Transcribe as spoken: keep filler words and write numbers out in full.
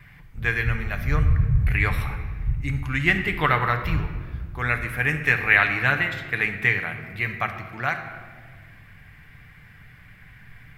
de denominación Rioja, incluyente y colaborativo con las diferentes realidades que la integran y, en particular,